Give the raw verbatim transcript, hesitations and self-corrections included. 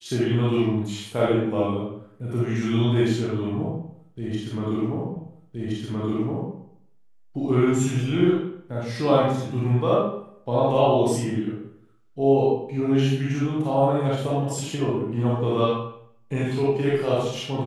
sevilme durumu, dijital yapılarla ya da vücudunu değiştirme durumu, değiştirme durumu, değiştirme durumu. Bu ölümsüzlüğü yani şu anki durumda bana daha olası geliyor. O biyolojik vücudun tamamen yaşlanması şey oluyor. Bir noktada entropiye karşı çıkma